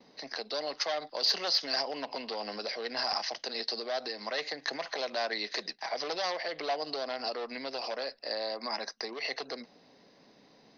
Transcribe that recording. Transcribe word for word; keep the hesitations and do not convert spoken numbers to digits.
ninka Donald Trump oo si rasmi ah u noqon doona madaxweynaha afartan iyo toddobaad ee Mareykanka marka la dhaariyo kadib xafladaha waxay bilaaban doonaan aroornimada hore ee maaragtay wixii ka dambeeyay